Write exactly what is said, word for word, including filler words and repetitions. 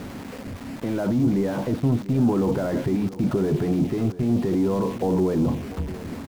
En la Biblia es un símbolo característico de penitencia interior o duelo.